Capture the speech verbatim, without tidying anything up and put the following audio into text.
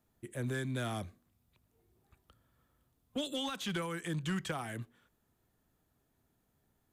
And then uh, we'll, we'll let you know in due time.